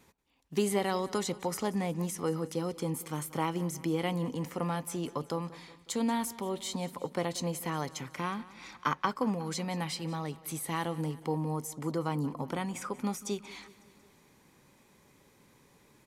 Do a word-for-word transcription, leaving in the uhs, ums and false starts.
Vyzeralo to, že posledné dni svojho tehotenstva strávim zbieraním informácií o tom, čo nás spoločne v operačnej sále čaká a ako môžeme našej malej cisárovnej pomôcť s budovaním obrany schopnosti